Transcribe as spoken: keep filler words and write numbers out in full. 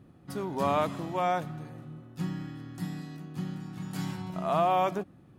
to walk away. All the